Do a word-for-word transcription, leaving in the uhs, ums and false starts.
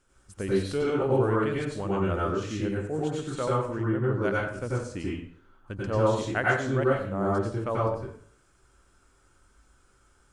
As they stood over against one another, she had forced herself to remember that necessity until she actually recognized and felt it.